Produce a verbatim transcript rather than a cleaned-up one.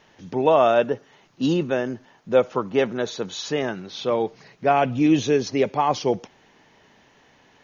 blood, even the forgiveness of sins. So God uses the Apostle